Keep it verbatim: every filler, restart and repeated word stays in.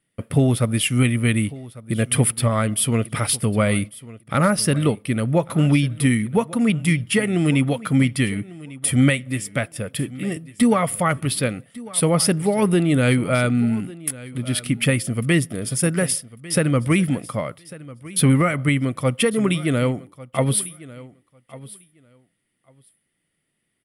Paul's had this really, really, you know, tough time. Someone had passed away. And I said, look, you know, what can we do? What can we do? Genuinely, what can we do to make this better? To you know, do our five percent. So I said, rather than, you know, um, just keep chasing for business, I said, let's send him a bereavement card. So we wrote a bereavement card. Genuinely, you know, I was...